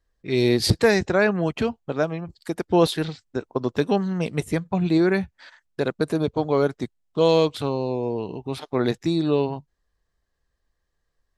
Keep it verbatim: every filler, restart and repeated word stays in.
Eh, sí te distrae mucho, ¿verdad? A mí, ¿qué te puedo decir? De- Cuando tengo mi- mis tiempos libres, de repente me pongo a ver TikToks o, o cosas por el estilo.